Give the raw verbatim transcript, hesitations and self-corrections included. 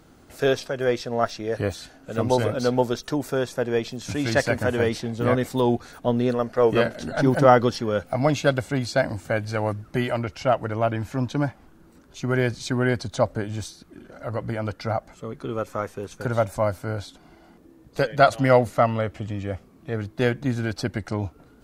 First Federation last year. Yes. And a, mother, and a mother's two First Federations, three, three second, second Federations, and yeah. only flew on the inland programme yeah. due and, to how good she were. And when she had the three second Feds, I was beat on the trap with a lad in front of me. She were here, she were here to top it, just I got beat on the trap. So it could have had five First Feds. Could have had five First. Th that's my old family of pigeons, yeah. They were, they, these are the typical